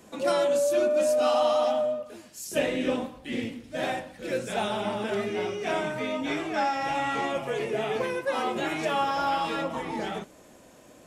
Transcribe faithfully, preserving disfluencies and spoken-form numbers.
I'm kind of superstar. Say you'll be there, cause I'm giving you everything.